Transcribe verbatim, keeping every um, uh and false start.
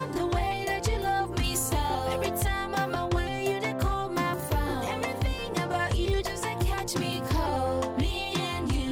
The way that you love me so. Every time I'm away, you dey call my phone. Everything about you just like catch me cold. Me